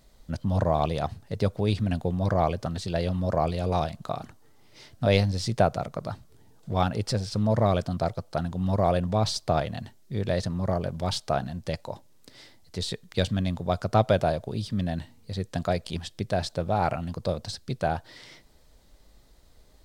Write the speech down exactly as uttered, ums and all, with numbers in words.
moraalia, että joku ihminen kun on moraaliton, niin sillä ei ole moraalia lainkaan. No eihän se sitä tarkoita, vaan itse asiassa moraaliton tarkoittaa niin kuin moraalin vastainen, yleisen moraalin vastainen teko. Et jos, jos me niin kuin vaikka tapetaan joku ihminen ja sitten kaikki ihmiset pitää sitä väärän, niin kuin toivottavasti pitää,